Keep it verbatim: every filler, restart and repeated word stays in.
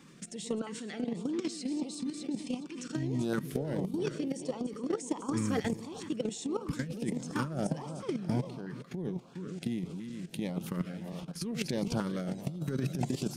Hast du schon mal von einem wunderschönen geschmückten Pferd geträumt? Ja, voll. Hier findest du eine große Auswahl an prächtigem Schmuck. Prächtig, ja. Okay, cool. Geh, geh einfach. So, Sterntaler, wie würde ich denn dich jetzt